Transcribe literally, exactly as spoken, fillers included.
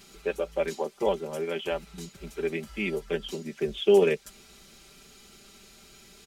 debba fare qualcosa, ma aveva già in preventivo, penso un difensore